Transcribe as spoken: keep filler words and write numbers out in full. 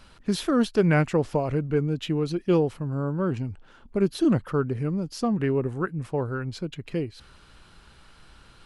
His first and natural thought had been that she was ill from her immersion, but it soon occurred to him that somebody would have written for her in such a case.